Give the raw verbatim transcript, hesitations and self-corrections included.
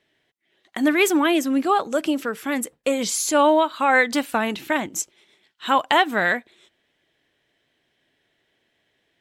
And the reason why is when we go out looking for friends, it is so hard to find friends. However,